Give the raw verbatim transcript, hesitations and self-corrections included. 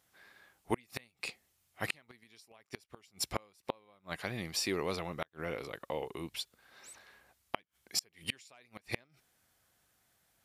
what do you think? I can't believe you just liked this person's post, blah, blah, blah. I'm like, I didn't even see what it was. I went back and read it. I was like, oh, oops. I said, you're siding with him?